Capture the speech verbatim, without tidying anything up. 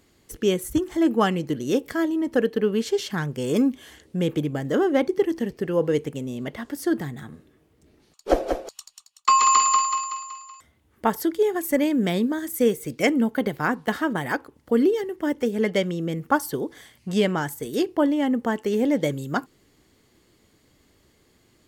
S B S Sinhala ගුවන්විදුලියේ කාලීන තොරතුරු විශේෂාංගයෙන් මේ පිළිබඳව වැඩිදුර තොරතුරු ඔබ වෙත ගෙනීමට අප සූදානම්. පසුගිය වසරේ මැයි මාසයේ සිට නොකඩවා දහවරක් පොලි අනුපාත ඉහළ දැමීමෙන් පසු ගිය මාසයේ පොලි අනුපාත ඉහළ දැමීමක්